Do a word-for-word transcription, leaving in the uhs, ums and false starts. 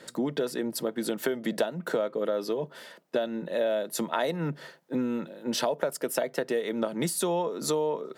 ist gut, dass eben zum Beispiel so ein Film wie Dunkirk oder so dann äh, zum einen einen Schauplatz gezeigt hat, der eben noch nicht so, so